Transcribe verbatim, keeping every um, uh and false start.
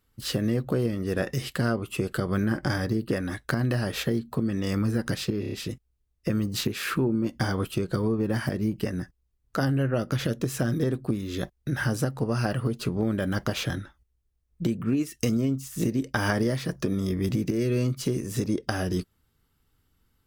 Ekishushani ekikweyongyera ehika aha bicweka buna ahari igana kandi aha shaaha ikumi n'emwe z'akasheeshe emigisha eshuume aha bucweka bubiri ahari igana kandi orwakashatu esande erikwija nihaza kuba hariho ekibunda n'akashana. Degrees enyingi ziri ahari ashatu n'ibiri reero enkye ziri ahari ikumi.